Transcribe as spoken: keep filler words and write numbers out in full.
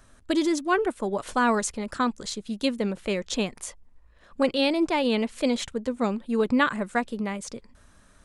But it is wonderful what flowers can accomplish if you give them a fair chance. When Anne and Diana finished with the room, you would not have recognized it.